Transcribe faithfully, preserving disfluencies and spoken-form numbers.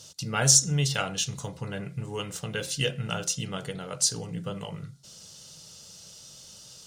Die meisten mechanischen Komponenten wurden von der vierten Altima-Generation übernommen.